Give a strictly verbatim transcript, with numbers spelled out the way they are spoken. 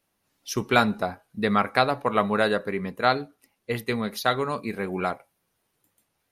Su planta, demarcada por la muralla perimetral, es de un hexágono irregular.